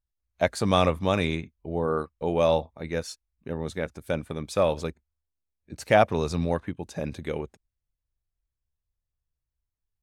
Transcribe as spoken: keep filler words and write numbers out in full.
X amount of money, or, oh, well, I guess everyone's going to have to fend for themselves. Like, it's capitalism. More people tend to go with